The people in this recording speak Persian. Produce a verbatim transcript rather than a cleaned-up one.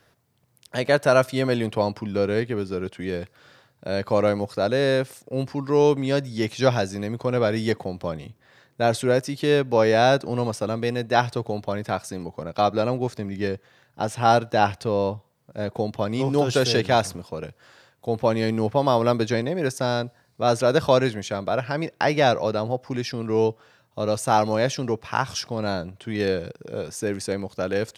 اگر طرف یه میلیون تومان پول داره که بذاره توی کارهای مختلف، اون پول رو میاد یک جا هزینه میکنه برای یک کمپانی، در صورتی که باید اونو مثلا بین ده تا کمپانی تقسیم بکنه. قبلا هم گفتیم دیگه از هر ده تا کمپانی نه تا شکست میخوره. کمپانیای نوپا معمولا به جایی نمیرسن و از رده خارج میشن. برای همین اگر آدم‌ها پولشون رو، حالا سرمایه‌شون رو پخش کنن توی سرویس‌های مختلف،